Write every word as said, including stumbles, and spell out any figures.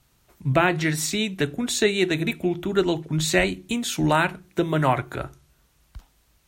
Va exercir de conseller d'Agricultura del Consell Insular de Menorca.